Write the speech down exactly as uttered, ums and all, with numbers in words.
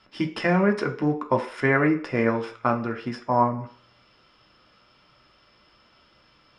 He carried a book of fairy tales under his arm.